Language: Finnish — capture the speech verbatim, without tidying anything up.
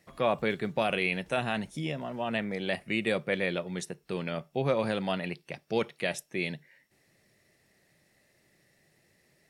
Kaapölkyn pariin tähän hieman vanhemmille videopeleille omistettuun puheohjelmaan, eli podcastiin.